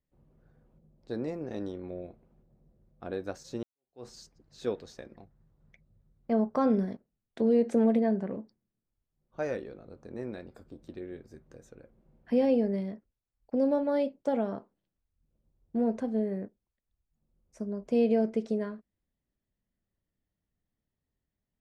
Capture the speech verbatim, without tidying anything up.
じゃあ年内にもう、あれ雑誌に投稿し、しようとしてんの？え、わかんない。どういうつもりなんだろう。早いよな。だって年内に書き切れるよ、絶対それ。早いよね。このまま行ったら、もう多分、その定量的な